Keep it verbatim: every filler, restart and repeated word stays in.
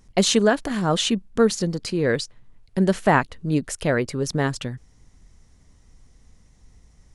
As she left the house, she burst into tears, and the fact Mewks carried to his master.